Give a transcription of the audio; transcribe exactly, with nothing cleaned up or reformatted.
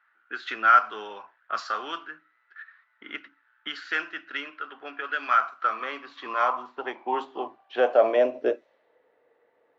destinado à saúde, e, e cento e trinta do Pompeu de Mato, também destinados esse recurso diretamente